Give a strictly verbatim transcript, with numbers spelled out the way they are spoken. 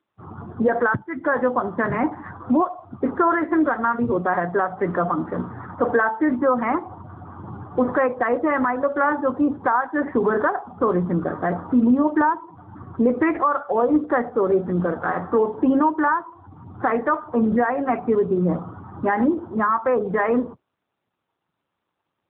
या प्लास्टिड का जो फंक्शन है वो स्टोरेशन करना भी होता है प्लास्टिड का फंक्शन। तो प्लास्टिड जो है उसका एक टाइप है एमाइलोप्लास्ट जो कि स्टार्च और शुगर का स्टोरेशन करता है। इलियोप्लास्ट लिपिड और ऑयल्स का स्टोरेशन करता है। प्रोटीनोप्लास्ट साइट ऑफ एंजाइम एक्टिविटी है, यानी यहाँ पे एंजाइम